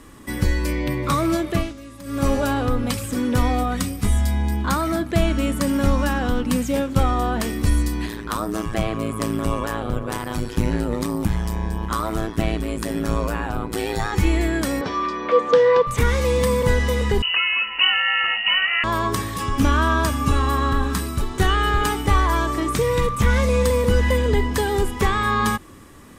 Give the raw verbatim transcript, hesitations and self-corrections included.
All the babies in the world make some noise. All the babies in the world use your voice. All the babies in the world right on cue. All the babies in the world, we love you. If you're a tiny little thing, but mama, da da, 'cause you're a tiny little thing that goes da.